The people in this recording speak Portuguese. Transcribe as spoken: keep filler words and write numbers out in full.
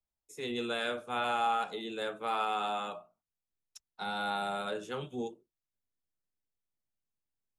Ele leva, ele leva a jambu.